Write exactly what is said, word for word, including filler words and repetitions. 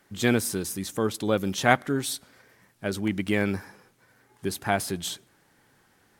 Genesis, these first eleven chapters, as we begin this passage